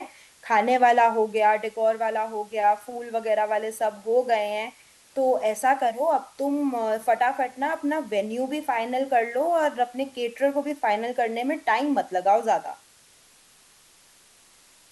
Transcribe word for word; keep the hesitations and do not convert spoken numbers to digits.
खाने वाला हो गया, डेकोर वाला हो गया, फूल वगैरह वाले सब हो गए हैं। तो ऐसा करो, अब तुम अ, फटाफट ना अपना वेन्यू भी फाइनल कर लो और अपने केटरर को भी फाइनल करने में टाइम मत लगाओ ज्यादा।